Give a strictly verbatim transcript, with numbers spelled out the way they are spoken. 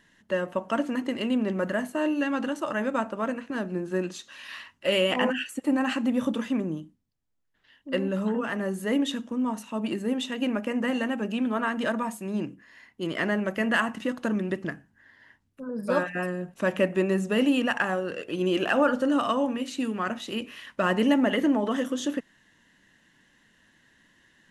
فكرت انها تنقلني من المدرسه لمدرسه قريبه باعتبار ان احنا ما بننزلش. آه، انا اه. حسيت ان انا حد بياخد روحي مني. اللي هو انا ازاي مش هكون مع اصحابي، ازاي مش هاجي المكان ده اللي انا باجيه من وانا عندي اربع سنين. يعني انا المكان ده قعدت فيه اكتر من بيتنا. ف... بالظبط. فكانت بالنسبه لي لا. يعني الاول قلت لها اه ماشي وما اعرفش ايه. بعدين لما لقيت الموضوع هيخش في